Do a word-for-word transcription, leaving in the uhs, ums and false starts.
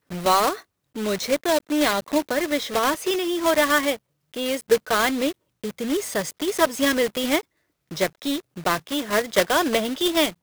वाह, मुझे तो अपनी आँखों पर विश्वास ही नहीं हो रहा है कि इस दुकान में इतनी सस्ती सब्जियां मिलती हैं, जबकि बाकी हर जगह महंगी हैं।